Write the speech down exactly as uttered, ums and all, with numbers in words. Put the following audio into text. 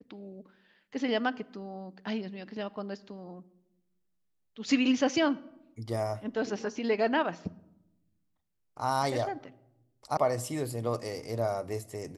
tu, ¿qué se llama? Que tu, ay Dios mío, ¿qué se llama cuando es tu, tu civilización? Ya. Entonces así le ganabas. Ah, ya. Interesante. Ah, parecido ese lo- eh, era de este,